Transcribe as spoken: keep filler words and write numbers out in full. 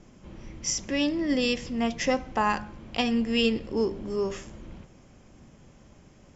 Springleaf Nature Park and Greenwood Grove